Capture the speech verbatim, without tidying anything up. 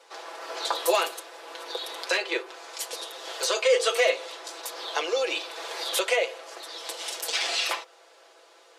Go on. Thank you. It's okay, it's okay. I'm Rudy. It's okay.